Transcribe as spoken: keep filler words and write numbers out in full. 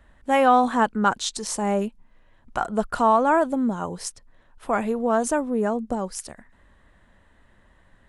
They all had much to say, but the caller the most, for he was a real boaster.